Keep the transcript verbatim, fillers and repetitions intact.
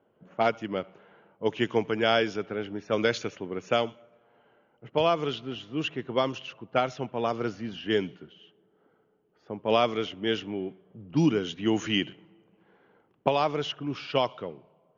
Fátima, ou que acompanhais a transmissão desta celebração, as palavras de Jesus que acabamos de escutar são palavras exigentes, são palavras mesmo duras de ouvir, palavras que nos chocam,